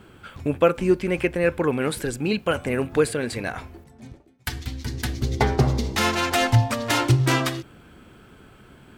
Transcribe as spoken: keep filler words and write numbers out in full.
Un partido tiene que tener por lo menos tres mil para tener un puesto en el Senado.